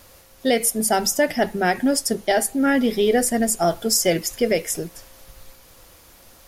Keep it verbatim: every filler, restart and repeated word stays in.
Letzten Samstag hat Magnus zum ersten Mal die Räder seines Autos selbst gewechselt.